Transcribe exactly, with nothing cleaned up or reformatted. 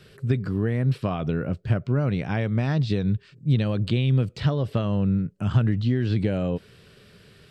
the grandfather of pepperoni. I imagine, you know, a game of telephone a hundred years ago.